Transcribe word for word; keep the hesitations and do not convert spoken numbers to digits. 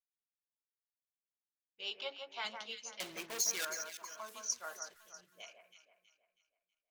Bacon, pancakes, and maple syrup, a party starts with the day.